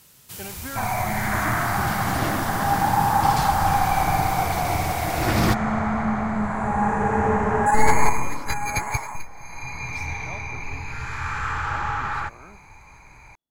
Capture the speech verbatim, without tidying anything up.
In a very